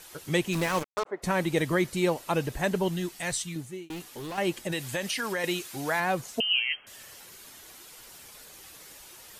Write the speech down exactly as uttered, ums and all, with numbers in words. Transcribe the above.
making now the perfect time to get a great deal on a dependable new S U V like an adventure-ready RAV four.